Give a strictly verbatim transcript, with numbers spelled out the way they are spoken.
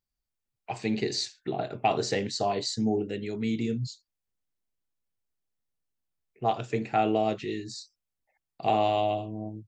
I think it's like about the same size, smaller than your mediums. Like I think our larges are